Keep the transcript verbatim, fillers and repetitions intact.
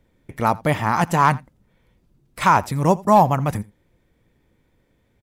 กลับไปหาอาจารย์ข้าจึงรบร่องมันมาถึง